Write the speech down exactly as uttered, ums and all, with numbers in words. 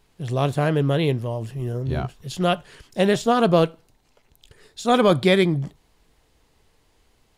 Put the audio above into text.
There's a lot of time and money involved, you know. Yeah. It's not, and it's not about, it's not about getting